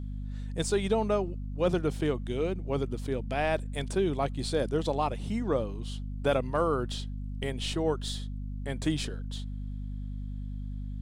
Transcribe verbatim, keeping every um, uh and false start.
And so you don't know whether to feel good, whether to feel bad. And two, like you said, there's a lot of heroes that emerge in shorts and t-shirts.